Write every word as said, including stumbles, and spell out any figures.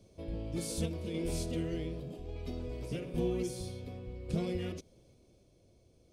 There's something stirring. Is that a voice calling out?